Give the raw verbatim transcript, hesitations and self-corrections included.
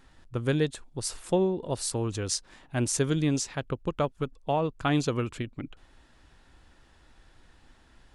The village was full of soldiers, and civilians had to put up with all kinds of ill treatment.